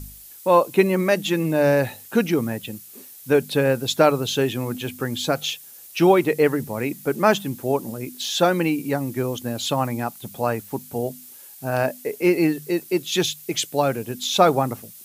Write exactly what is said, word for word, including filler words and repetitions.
Well, can you imagine, uh, could you imagine that uh, the start of the season would just bring such joy to everybody, but most importantly, so many young girls now signing up to play football. Uh, it is, it, it's just exploded. It's so wonderful.